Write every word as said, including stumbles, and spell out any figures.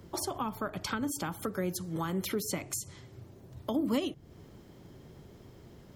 Also offer a ton of stuff for grades one through six. Oh, wait.